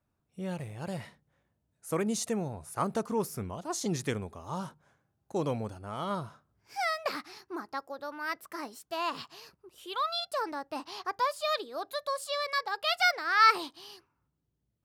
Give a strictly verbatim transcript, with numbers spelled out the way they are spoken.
やれやれ。それにしてもサンタクロースまだ信じてるのか？子供だな。なんだ、また子供扱いして。ヒロ兄ちゃんだって私よりよっつ年上なだけじゃない。